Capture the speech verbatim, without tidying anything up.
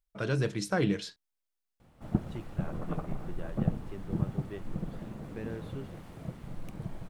batallas de freestylers. Sí, claro, perfecto, ya, ya entiendo más o menos. Pero eso es